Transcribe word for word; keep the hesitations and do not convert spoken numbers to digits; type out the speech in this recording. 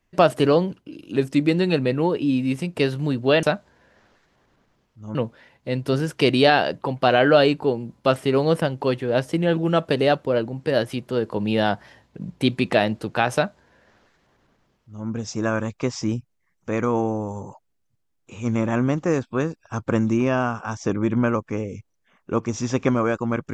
pastelón le estoy viendo en el menú y dicen que es muy buena. No. Entonces quería compararlo ahí con pastelón o sancocho. ¿Has tenido alguna pelea por algún pedacito de comida típica en tu casa? No, hombre, sí, la verdad es que sí, pero generalmente después aprendí a, a servirme lo que, lo que sí sé que me voy a comer